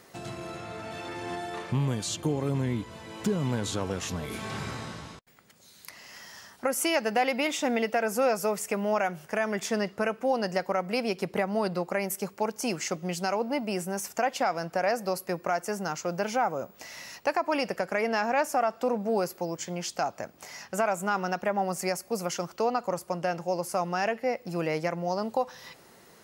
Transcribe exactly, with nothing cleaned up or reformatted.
Нескорений та незалежний. Росія дедалі більше мілітаризує Азовське море. Кремль чинить перепони для кораблів, які прямують до українських портів, щоб міжнародний бізнес втрачав інтерес до співпраці з нашою державою. Така політика країни-агресора турбує Сполучені Штати. Зараз з нами на прямому зв'язку з Вашингтона кореспондент «Голосу Америки» Юлія Ярмоленко.